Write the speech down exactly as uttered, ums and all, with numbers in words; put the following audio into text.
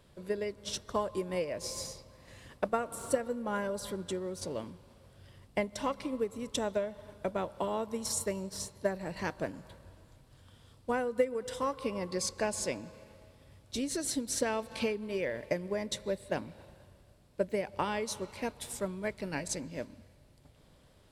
a village called Emmaus, about seven miles from Jerusalem, and talking with each other about all these things that had happened. While they were talking and discussing, Jesus himself came near and went with them, but their eyes were kept from recognizing him.